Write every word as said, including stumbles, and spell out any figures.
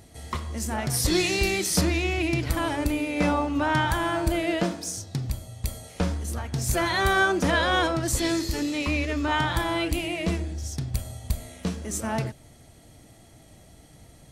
It's like sweet, sweet honey on my lips. It's like the sound of a symphony to my ears. It's like